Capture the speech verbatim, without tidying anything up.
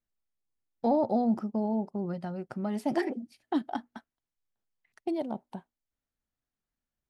어 어 그거 그거 왜 나 왜 그 말이 생각이 큰일 났다.